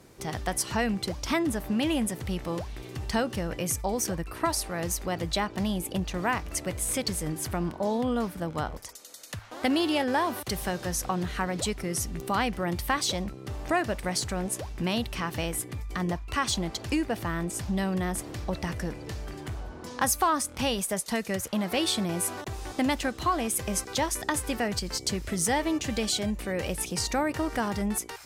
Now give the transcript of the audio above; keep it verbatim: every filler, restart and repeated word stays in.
That's home to tens of millions of people, Tokyo is also the crossroads where the Japanese interact with citizens from all over the world. The media love to focus on Harajuku's vibrant fashion, robot restaurants, maid cafes, and the passionate Uber fans known as otaku. As fast-paced as Tokyo's innovation is, the metropolis is just as devoted to preserving tradition through its historical gardens,